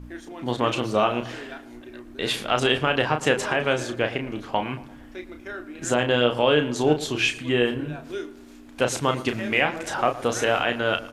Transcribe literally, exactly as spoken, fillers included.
muss man schon sagen. Ich, also ich meine, der hat es ja teilweise sogar hinbekommen, seine Rollen so zu spielen, dass man gemerkt hat, dass er eine